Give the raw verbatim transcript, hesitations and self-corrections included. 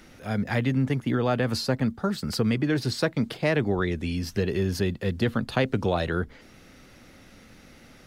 Um, I didn't think that you were allowed to have a second person. So maybe there's a second category of these that is a, a different type of glider.